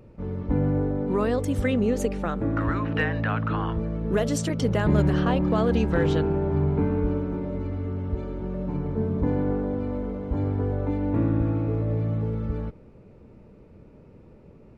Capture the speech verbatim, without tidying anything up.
Royalty-free music from groove den dot com. Register to download the high-quality version.